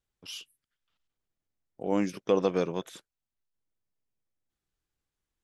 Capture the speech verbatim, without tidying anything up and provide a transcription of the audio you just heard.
Oyunculukları da berbat.